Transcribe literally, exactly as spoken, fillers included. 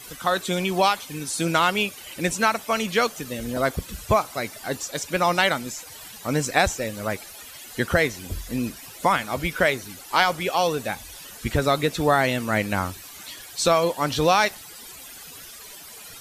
the cartoon you watched in the tsunami, and it's not a funny joke to them. And you're like, what the fuck? Like, I, I spent all night on this on this essay, and they're like, you're crazy. And fine, I'll be crazy. I'll be all of that because I'll get to where I am right now. So on July